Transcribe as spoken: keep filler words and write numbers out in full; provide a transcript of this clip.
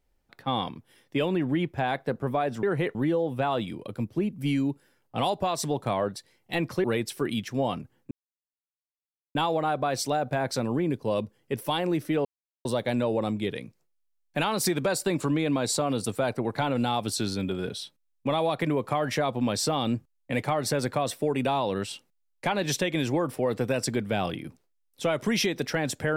dot com, the only repack that provides clear hit real value, a complete view on all possible cards, and clear rates for each one. Now when I buy slab packs on Arena Club, it finally feels like I know what I'm getting. And honestly, the best thing for me and my son is the fact that we're kind of novices into this. When I walk into a card shop with my son, and a card says it costs forty dollars, kind of just taking his word for it that that's a good value. So I appreciate the transparency